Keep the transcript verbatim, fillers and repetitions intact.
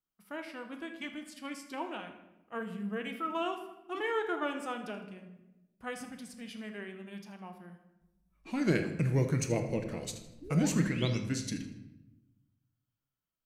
Refresher with a Cupid's Choice donut. Are you ready for love? America runs on Dunkin'. Price and participation may vary. Limited time offer. Hi there, and welcome to our podcast. And this week at London Visited,